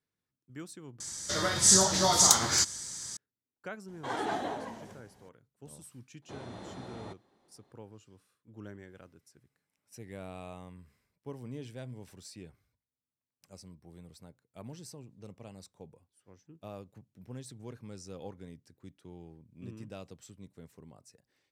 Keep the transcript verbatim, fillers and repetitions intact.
Бил си в... Как замина тази история? Какво се случи, че реши да се пробваш в големия град, дето се вика? Сега, първо, ние живеем в Русия. Аз съм половин руснак. А може ли само да направя една скоба? А, понеже си говорихме за органите, които не ти дават абсолютно никаква информация.